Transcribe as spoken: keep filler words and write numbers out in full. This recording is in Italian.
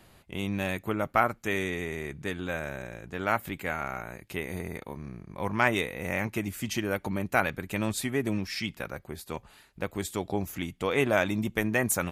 in quella parte del, dell'Africa che è, ormai è anche difficile da commentare, perché non si vede un'uscita da questo, da questo conflitto, e la, l'indipendenza non